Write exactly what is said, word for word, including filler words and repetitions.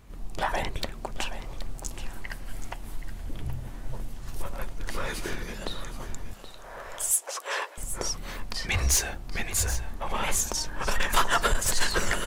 Lavendel. Minze, Minze, was?